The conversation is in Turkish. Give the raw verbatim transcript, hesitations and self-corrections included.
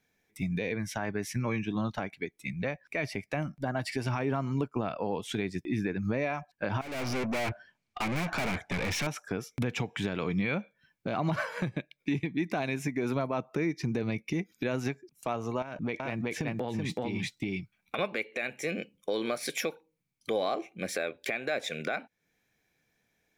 evin sahibesinin oyunculuğunu takip ettiğinde gerçekten ben açıkçası hayranlıkla o süreci izledim. Veya e, halihazırda ana karakter, esas kız de çok güzel oynuyor. Ama bir, bir tanesi gözüme battığı için demek ki birazcık fazla beklentim, beklentim olmuş, olmuş diyeyim. Ama beklentin olması çok doğal. Mesela kendi açımdan